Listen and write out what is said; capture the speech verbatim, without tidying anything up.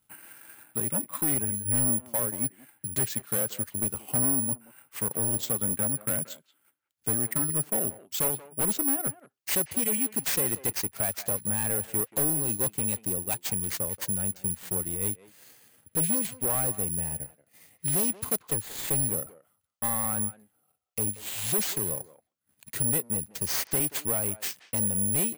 They don't create a new party, the Dixiecrats, which will be the home for old Southern Democrats. They return to the fold. So what does it matter? So, Peter, you could say the Dixiecrats don't matter if you're only looking at the election results in nineteen forty-eight. But here's why they matter. They put their finger on a visceral commitment to states' rights and the